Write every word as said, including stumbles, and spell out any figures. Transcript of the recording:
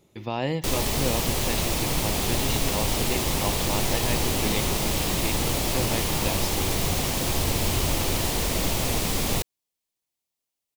Duval Vapeur bezeichnet die französischen ausgelegten auf Maßeinheiten belegten Kapazitäten für Heizleistung.